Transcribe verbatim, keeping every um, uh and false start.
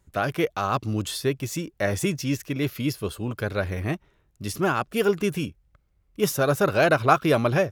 تاکہ آپ مجھ سے کسی ایسی چیز کے لیے فیس وصول کر رہے ہیں جس میں آپ کی غلطی تھی۔ یہ سراسر غیر اخلاقی عمل ہے۔